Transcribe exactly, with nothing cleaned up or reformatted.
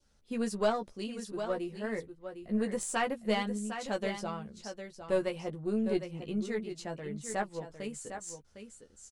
He was well pleased with what he heard, and with the sight of them in each other's arms, though they had wounded and injured each other in several places.